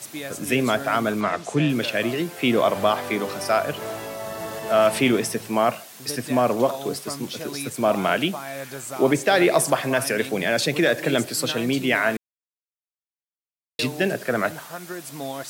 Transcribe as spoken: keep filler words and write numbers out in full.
زي ما أتعامل مع كل مشاريعي، في له أرباح، في له خسائر، في له استثمار استثمار وقت واستثمار مالي، وبالتالي أصبح الناس يعرفوني. أنا عشان كده أتكلم في السوشيال ميديا عن جدا أتكلم عن